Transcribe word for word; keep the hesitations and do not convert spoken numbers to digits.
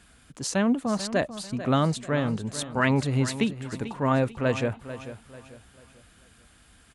At the sound of our steps, he glanced round and sprang to his feet with a cry of pleasure.